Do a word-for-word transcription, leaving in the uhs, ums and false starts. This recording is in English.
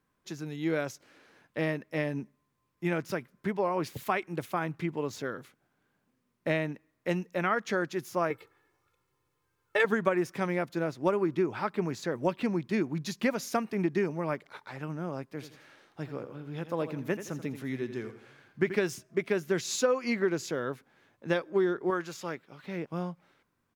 in the U S And, and you know, it's like people are always fighting to find people to serve. And in, in our church, it's like everybody's coming up to us. What do we do? How can we serve? What can we do? We just give us something to do. And we're like, I don't know. Like there's like, we have to like invent something for you to do. Because, because they're so eager to serve that we're, we're just like, okay, well,